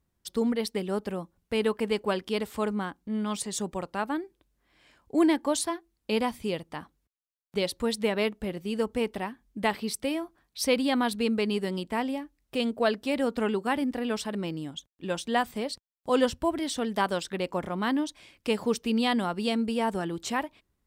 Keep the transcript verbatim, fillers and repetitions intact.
costumbres del otro, pero que de cualquier forma no se soportaban? Una cosa era cierta. Después de haber perdido Petra, Dagisteo sería más bienvenido en Italia que en cualquier otro lugar entre los armenios, los laces o los pobres soldados grecorromanos que Justiniano había enviado a luchar